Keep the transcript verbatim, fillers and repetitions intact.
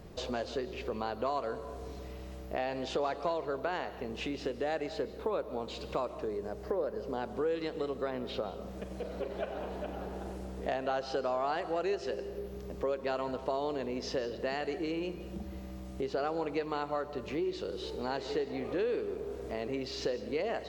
message from my daughter. And so I called her back, and she said, Daddy said Pruitt wants to talk to you. Now, Pruitt is my brilliant little grandson. And I said, all right, what is it? And Pruitt got on the phone, and he says, Daddy E, he said, I want to give my heart to Jesus. And I said, you do? And he said, yes.